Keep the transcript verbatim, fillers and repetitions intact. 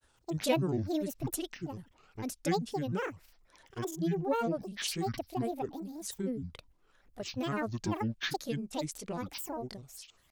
In general, he was particular and dainty enough, and knew well each shade of flavour in his food. But now the devilled chicken tasted like sawdust,